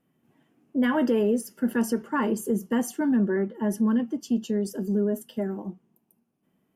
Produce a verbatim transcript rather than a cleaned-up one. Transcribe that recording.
Nowadays, Professor Price is best remembered as one of the teachers of Lewis Carroll.